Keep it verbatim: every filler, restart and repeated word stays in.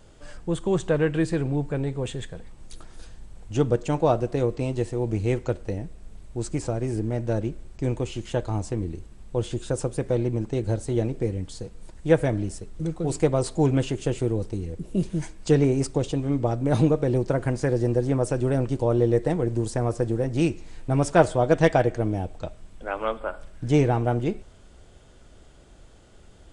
उसको उस टेरिटरी से रिमूव करने की कोशिश करें। जो बच्चों को आदतें होती हैं जैसे वो बिहेव करते हैं, उसकी सारी जिम्मेदारी कि उनको शिक्षा कहाँ से मिली, और शिक्षा सबसे पहले मिलती है घर से यानी पेरेंट्स से या फैमिली से, उसके बाद स्कूल में शिक्षा शुरू होती है। चलिए इस क्वेश्चन पे मैं बाद में आऊँगा, पहले उत्तराखंड से राजेंद्र जी हमारे साथ जुड़े हैं, उनकी कॉल ले लेते हैं, बड़ी दूर से हमारे साथ जुड़े हैं। जी नमस्कार, स्वागत है कार्यक्रम में आपका। राम राम सर। जी राम राम जी।